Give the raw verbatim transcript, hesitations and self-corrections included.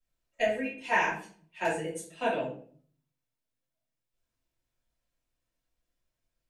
Every path has its puddle.